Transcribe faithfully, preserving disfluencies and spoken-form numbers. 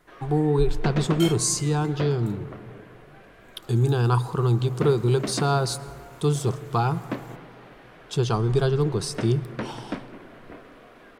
που ήρθα πίσω από τη Ρωσία και έμεινα ένα χρόνο στην Κύπρο, δούλεψα στο Ζορπά και εκεί πήρα και τον Κωστή.